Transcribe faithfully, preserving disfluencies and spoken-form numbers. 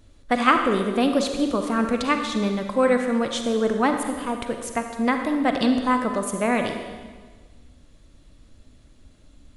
But happily the vanquished people found protection in a quarter from which they would once have had to expect nothing but implacable severity.